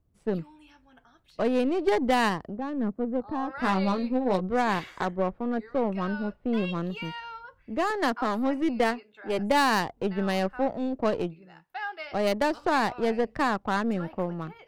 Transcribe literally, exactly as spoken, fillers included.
sim oyeni jeda Ghana physical ka wan ho wo bra abrofo no te wan ho fi wan ho Ghana ka ho zida yeda edwumayefo nko edu oyeda so a yeze ka kwa me nkoma